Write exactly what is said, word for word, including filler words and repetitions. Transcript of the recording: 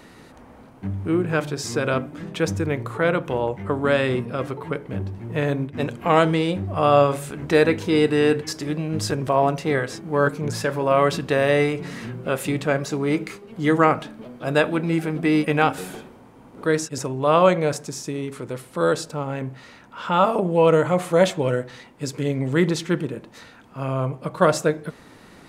We would have to set up just an incredible array of equipment and an army of dedicated students and volunteers working several hours a day, a few times a week, year-round. And that wouldn't even be enough. GRACE is allowing us to see for the first time how water, how fresh water is being redistributed um, across the